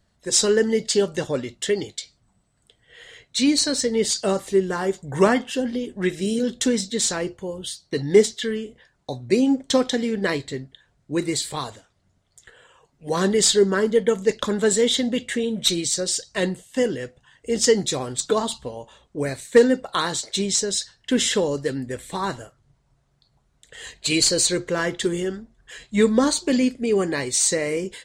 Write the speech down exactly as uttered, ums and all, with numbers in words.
the solemnity of the Holy Trinity. Jesus in his earthly life gradually revealed to his disciples the mystery of being totally united with his Father. One is reminded of the conversation between Jesus and Philip in Saint John's Gospel, where Philip asked Jesus to show them the Father. Jesus replied to him, "You must believe me when I say